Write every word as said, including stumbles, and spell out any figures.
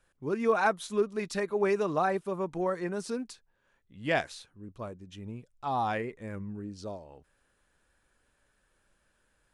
Will you absolutely take away the life of a poor innocent?" "Yes," replied the genie, "I am resolved."